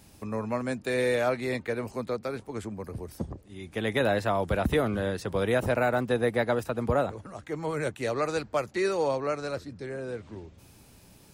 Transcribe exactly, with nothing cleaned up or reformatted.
Normalmente alguien queremos contratar es porque es un buen refuerzo. ¿Y qué le queda a esa operación? ¿Se podría cerrar antes de que acabe esta temporada? Bueno, ¿a qué hemos venido aquí? ¿A hablar del partido o a hablar de las interioridades del club?